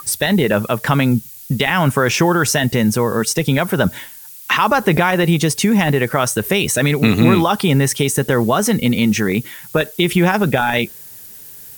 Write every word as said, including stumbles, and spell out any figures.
suspended, of, of coming down for a shorter sentence or, or sticking up for them. How about the guy that he just two-handed across the face? I mean, mm-hmm. we're lucky in this case that there wasn't an injury, but if you have a guy